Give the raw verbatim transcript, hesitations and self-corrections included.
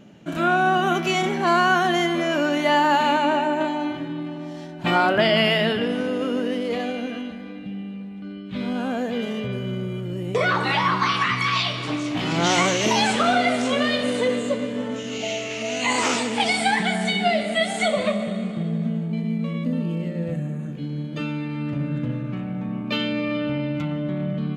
Broken hallelujah, hallelujah, hallelujah,